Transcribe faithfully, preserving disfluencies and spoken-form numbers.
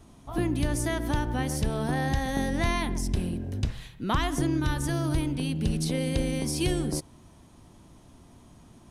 Opened yourself up, I saw a landscape. Miles and miles of windy beaches. You